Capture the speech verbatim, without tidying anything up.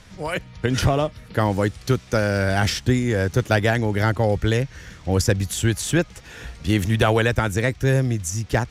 Ouais. Une chala. Quand on va être tout euh, acheté, euh, toute la gang au grand complet, on va s'habituer de suite. Bienvenue dans Ouellette en direct, midi quatre.